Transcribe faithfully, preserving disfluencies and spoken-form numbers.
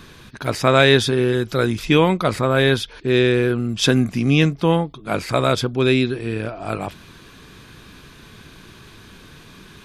Calzada es eh, tradición, calzada es eh, sentimiento, calzada se puede ir eh, a la